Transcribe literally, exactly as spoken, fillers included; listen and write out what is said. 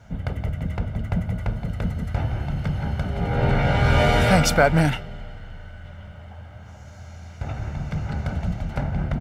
Thanks, Batman.